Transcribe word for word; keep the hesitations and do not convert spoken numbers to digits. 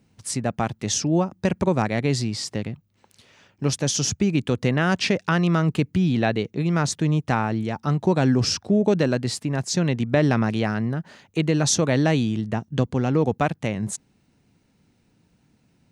da parte sua per provare a resistere. Lo stesso spirito tenace anima anche Pilade, rimasto in Italia, ancora all'oscuro della destinazione di Bella Marianna e della sorella Ilda dopo la loro partenza.